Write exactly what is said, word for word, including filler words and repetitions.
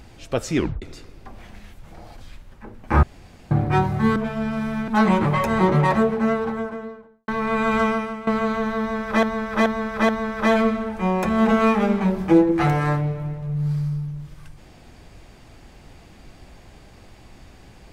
spazieren geht.